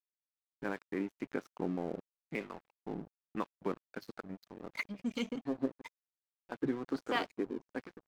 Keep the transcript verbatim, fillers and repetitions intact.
características como enojo. No, bueno, eso también son atributos. Atributos te o sea, refieres a que